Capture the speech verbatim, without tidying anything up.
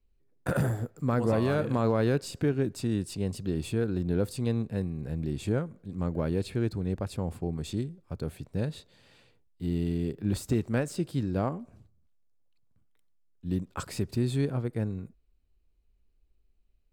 Maguire Maguire tu peux tu tu gagnes blessure Lindelof tu gagnes une une blessure Maguire tu peux retourner partir en forme aussi out of fitness et le statement c'est qu'il a accepté jouer avec un